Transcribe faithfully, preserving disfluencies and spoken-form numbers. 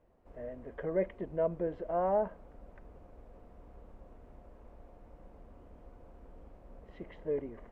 And the corrected numbers are six thirty.